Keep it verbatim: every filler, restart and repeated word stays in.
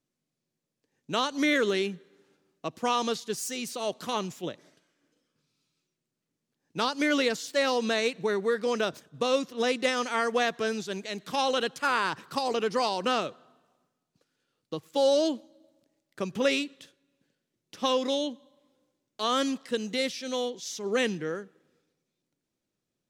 Not merely a promise to cease all conflict. Not merely a stalemate where we're going to both lay down our weapons and, and call it a tie, call it a draw. No. The full, complete, total, unconditional surrender